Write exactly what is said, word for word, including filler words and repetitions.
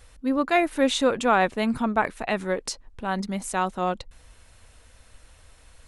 "We will go for a short drive, then come back for Everett," planned Miss Southard.